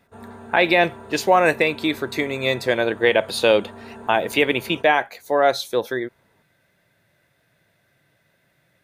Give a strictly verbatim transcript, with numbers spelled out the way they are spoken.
Hi again. Just wanted to thank you for tuning in to another great episode. Uh, if you have any feedback for us, feel free